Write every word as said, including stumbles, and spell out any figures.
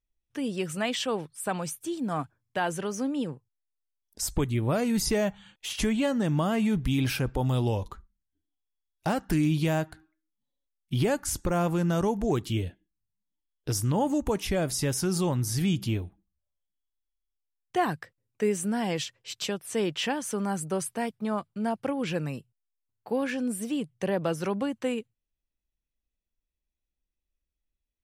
Ти їх знайшов самостійно та зрозумів. Сподіваюся, що я не маю більше помилок. А ти як? Як справи на роботі? Знову почався сезон звітів? Так, ти знаєш, що цей час у нас достатньо напружений. Кожен звіт треба зробити